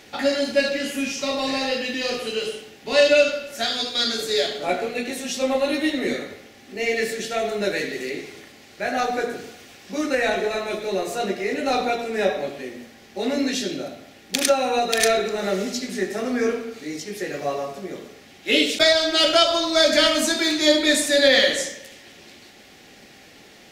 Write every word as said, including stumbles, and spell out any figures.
Hakkınızdaki suçlamaları biliyorsunuz. Buyurun savunmanızı yapın. Hakkımdaki suçlamaları bilmiyorum. Neyle suçlandığım da belli değil. Ben avukatım. Burada yargılanmakta olan sanık avukatlığını yapmaktayım. Onun dışında bu davada yargılanan hiç kimseyi tanımıyorum ve hiç kimseyle bağlantım yok. Hiç beyanlarda bulunacağınızı bildirmişsiniz.